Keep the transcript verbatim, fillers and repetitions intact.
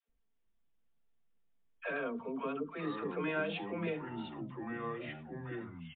É, eu concordo com isso. Eu também acho que o mer...